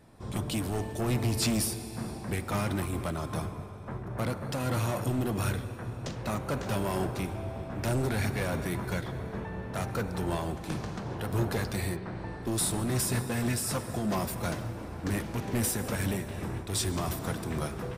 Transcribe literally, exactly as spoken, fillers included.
क्योंकि वो कोई भी चीज बेकार नहीं बनाता। परखता रहा उम्र भर ताकत दवाओं की, दंग रह गया देखकर ताकत दुआओं की। प्रभु कहते हैं तू सोने से पहले सबको माफ कर, मैं उठने से पहले तुझे माफ कर दूंगा।